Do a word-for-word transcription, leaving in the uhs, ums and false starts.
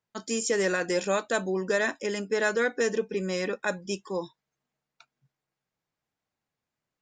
noticia de la derrota búlgara, el emperador Pedro primero abdicó.